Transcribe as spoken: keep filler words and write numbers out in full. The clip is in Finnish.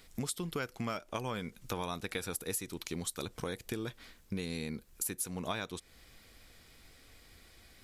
Musta tuntuu, että kun mä aloin tavallaan tekemään sellaista esitutkimusta tälle projektille, niin sitten se mun ajatus